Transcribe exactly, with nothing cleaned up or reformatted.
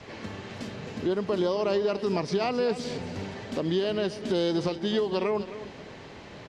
Viene un peleador ahí de artes marciales. También este, de Saltillo, Guerrero